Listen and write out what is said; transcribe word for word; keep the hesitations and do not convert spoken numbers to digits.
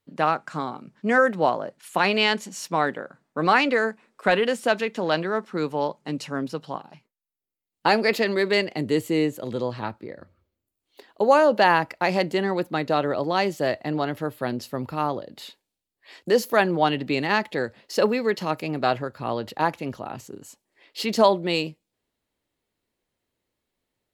dot com. NerdWallet. Finance smarter. Reminder, credit is subject to lender approval and terms apply. I'm Gretchen Rubin, and this is A Little Happier. A while back, I had dinner with my daughter Eliza and one of her friends from college. This friend wanted to be an actor, so we were talking about her college acting classes. She told me,